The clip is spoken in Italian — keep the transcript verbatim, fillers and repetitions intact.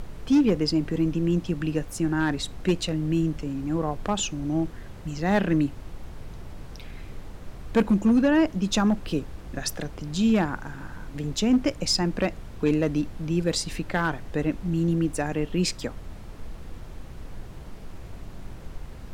Ad esempio, i rendimenti obbligazionari, specialmente in Europa, sono miserrimi. Per concludere, diciamo che la strategia vincente è sempre quella di diversificare per minimizzare il rischio.